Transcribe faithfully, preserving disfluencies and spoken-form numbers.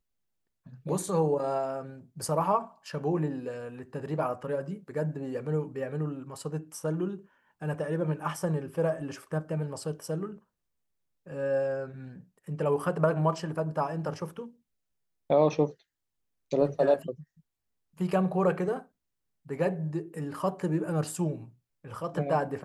بص هو بصراحة شابوه لل- للتدريب على الطريقة دي، بجد بيعملوا بيعملوا مصيدة التسلل. أنا تقريبا من أحسن الفرق اللي شفتها بتعمل مصيدة تسلل. أم، أنت لو خدت بالك من الماتش اللي فات بتاع إنتر شفته. اه شفت. ثلاثة أنت ثلاثة في في كام كورة كده، بجد الخط بيبقى مرسوم، الخط بتاع اه. الدفاع